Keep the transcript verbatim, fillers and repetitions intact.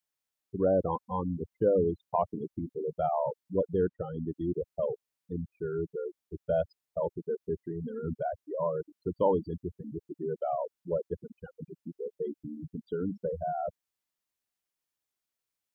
thread on, on the show is talking to people about what they're trying to do to help ensure the, the best health of their fishery in their own backyard. So it's always interesting just to hear about what different challenges people are facing and concerns they have.